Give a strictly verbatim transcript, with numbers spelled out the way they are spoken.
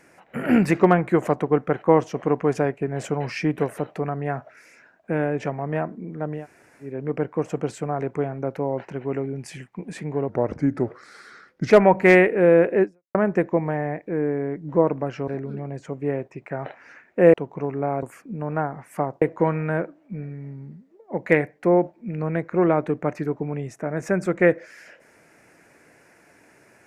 Siccome anch'io ho fatto quel percorso, però poi sai che ne sono uscito, ho fatto una mia, eh, diciamo, la mia, la mia- dire, il mio percorso personale poi è andato oltre quello di un sil- singolo partito. Diciamo che eh, esattamente come eh, Gorbaciov dell'Unione Sovietica è crollato, non ha fatto, e con mh, Occhetto non è crollato il Partito Comunista, nel senso che